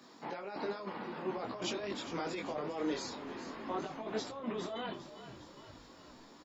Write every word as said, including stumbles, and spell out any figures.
دولت نو رو به کار شده، هیچ مزه کاربار نیست. در پاکستان روزانه